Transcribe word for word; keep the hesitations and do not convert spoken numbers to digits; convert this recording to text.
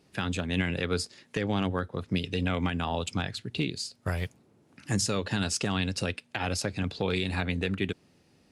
found you on the internet. It was, they want to work with me. They know my knowledge, my expertise. Right. And so kind of scaling it to like add a second employee and having them do